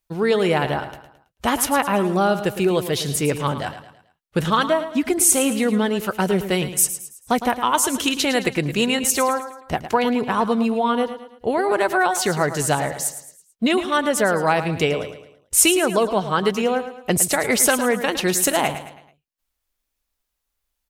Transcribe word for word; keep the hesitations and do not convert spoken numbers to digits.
really add up. That's why I love the fuel efficiency of Honda. With Honda, you can save your money for other things, like that awesome keychain at the convenience store, that brand new album you wanted, or whatever else your heart desires. New Hondas are arriving daily. See your local Honda dealer and start your summer adventures today.